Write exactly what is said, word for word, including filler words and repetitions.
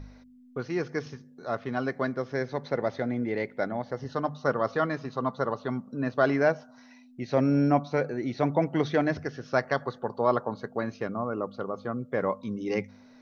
Pues sí, es que si- a final de cuentas es observación indirecta, ¿no? O sea, sí son observaciones y son observaciones válidas y son, obse- y son conclusiones que se saca pues por toda la consecuencia, ¿no? De la observación, pero indirecta.